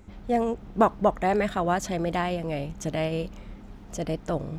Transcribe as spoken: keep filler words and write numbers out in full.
ยังบอกบอกได้ไหมคะว่าใช้ไม่ได้ยังไงจะได้จะได้ตรง